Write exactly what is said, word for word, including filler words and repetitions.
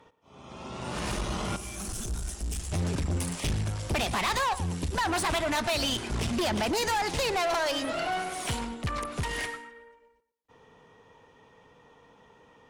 ¿Preparado? ¡Vamos a ver una peli! ¡Bienvenido al Cine Boing!